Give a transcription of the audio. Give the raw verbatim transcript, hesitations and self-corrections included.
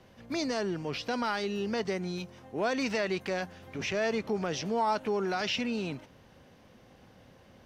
من المجتمع المدني، ولذلك تشارك مجموعة العشرين